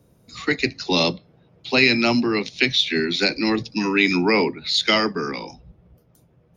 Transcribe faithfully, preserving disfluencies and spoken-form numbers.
Cricket Club play a number of fixtures at North Marina Road, Scarborough.